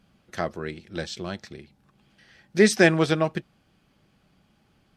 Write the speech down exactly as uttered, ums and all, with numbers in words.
recovery less likely. This then was an opportunity